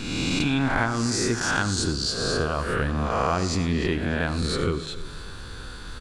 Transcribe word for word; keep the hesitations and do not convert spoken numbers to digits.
Pounds, six ounces, said our friend, rising and taking down his coat.